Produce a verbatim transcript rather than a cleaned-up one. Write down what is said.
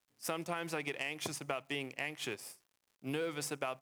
Sometimes I get anxious about being anxious, nervous about